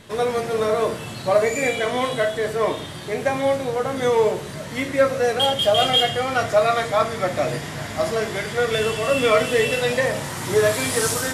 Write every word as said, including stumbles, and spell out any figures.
వందల మంది ఉన్నారు, వాళ్ళ దగ్గర ఇంత అమౌంట్ కట్ చేసాం, ఇంత అమౌంట్ కూడా మేము ఈపీఎఫ్ దగ్గర చలానా కట్టామని ఆ చలానా కాపీ పెట్టాలి. అసలు అది పెట్టినట్టు లేదో కూడా మేము అడిగితే ఏంటంటే మీ దగ్గర నుంచి